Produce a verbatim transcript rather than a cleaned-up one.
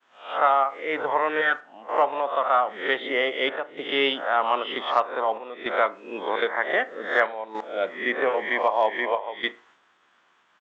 এই ধরনের প্রবণতাটা বেশি, এইটার থেকেই মানসিক স্বাস্থ্যের অবনতিটা ঘটে থাকে। যেমন দ্বিতীয় বিবাহ বিবাহ